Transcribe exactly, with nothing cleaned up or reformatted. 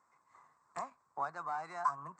ഓന്റെ ഭാര്യ അങ്ങനത്തെ